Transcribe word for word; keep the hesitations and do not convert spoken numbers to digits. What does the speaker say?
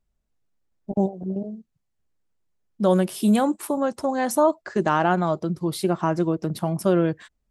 오. 너는 기념품을 통해서 그 나라나 어떤 도시가 가지고 있던 정서를